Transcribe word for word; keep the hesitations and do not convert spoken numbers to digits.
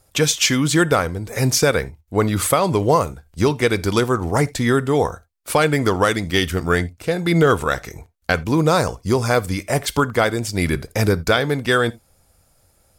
Just choose your diamond and setting. When you've found the one, you'll get it delivered right to your door. Finding the right engagement ring can be nerve-wracking. At Blue Nile, you'll have the expert guidance needed and a diamond guarantee.